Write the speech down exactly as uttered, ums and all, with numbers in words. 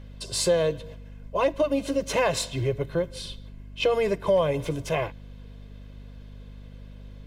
said, "Why put me to the test, you hypocrites? Show me the coin for the tax."